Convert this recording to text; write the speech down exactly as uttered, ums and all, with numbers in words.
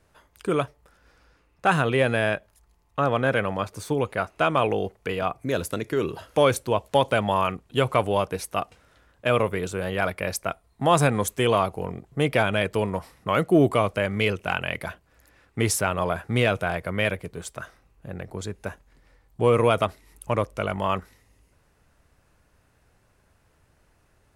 Kyllä. Tähän lienee aivan erinomaista sulkea tämä luuppi ja mielestäni kyllä poistua potemaan jokavuotista Euroviisujen jälkeistä masennustilaa, kun mikään ei tunnu noin kuukauteen miltään eikä missään ole mieltä eikä merkitystä ennen kuin sitten voi ruveta odottelemaan